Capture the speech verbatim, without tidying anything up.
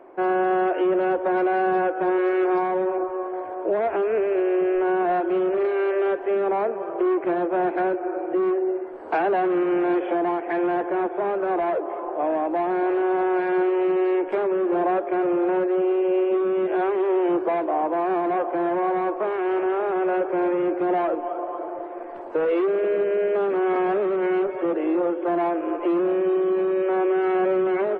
فلا تنهر وأما بنعمة ربك فحدث ألم نشرح لك صدرك ووضعنا عنك وزرك الذي أنقض ظهرك ورفعنا لك ذكرك فإن مع العسر يسرا إن مع العسر